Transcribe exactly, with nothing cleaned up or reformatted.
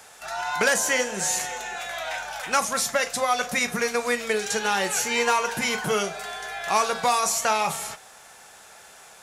Blessings. Enough respect to all the people in the windmill tonight. Seeing all the people, all the bar staff.